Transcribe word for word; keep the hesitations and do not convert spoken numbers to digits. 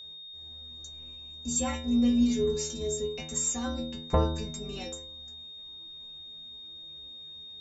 Я ненавижу русский язык, это самый тупой предмет.